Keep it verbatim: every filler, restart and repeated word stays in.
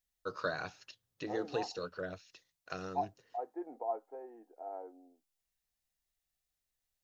StarCraft. Did you oh, ever play right. StarCraft? Um, I, I didn't, but I played um,